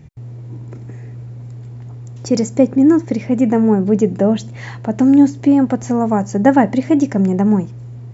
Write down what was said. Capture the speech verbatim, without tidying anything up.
через пять минут приходи домой будет дождь потом не успеем поцеловаться давай приходи ко мне домой